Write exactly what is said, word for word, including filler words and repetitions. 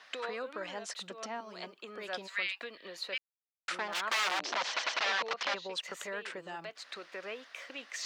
Preobrhensk battalion breaking French cables prepared for them.